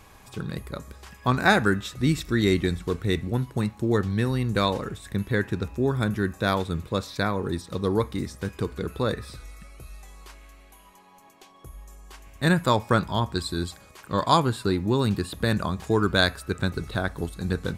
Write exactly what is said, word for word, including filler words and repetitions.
roster makeup. On average, these free agents were paid one point four million dollars compared to the four hundred thousand dollars plus salaries of the rookies that took their place. N F L front offices are obviously willing to spend on quarterbacks, defensive tackles, and defensive